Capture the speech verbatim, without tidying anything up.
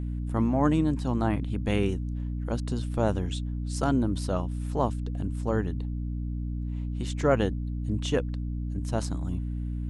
From morning until night he bathed, dressed his feathers, sunned himself, fluffed and flirted. He strutted and chipped incessantly.